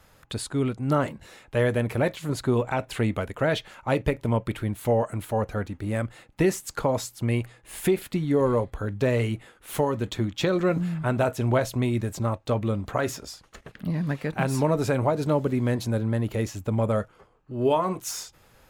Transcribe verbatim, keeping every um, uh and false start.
to school at nine. They are then collected from school at three by the creche. I pick them up between four and four thirty p.m. This costs me fifty euro per day for the two children, mm. and that's in Westmeath. It's not Dublin prices. Yeah, my goodness. And one other saying, why does nobody mention that in many cases the mother wants